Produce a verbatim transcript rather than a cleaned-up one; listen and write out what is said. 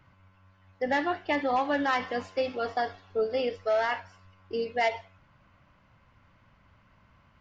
The men were kept overnight in stables and police barracks in Red.